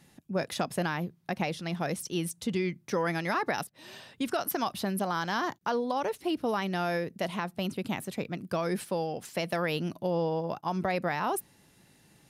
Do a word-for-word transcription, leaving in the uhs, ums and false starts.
workshops and I occasionally host is to do drawing on your eyebrows. You've got some options, Alana. A lot of people I know that have been through cancer treatment go for feathering or ombre brows.